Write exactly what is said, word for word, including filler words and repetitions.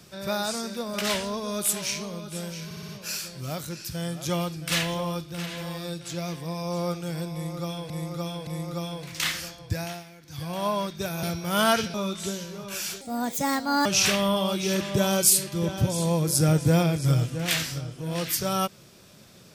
فرداراست شده وقت جان دادن جوان نگاه نگاه نگاه دردها در مرد داده با شای دست و پا زدن با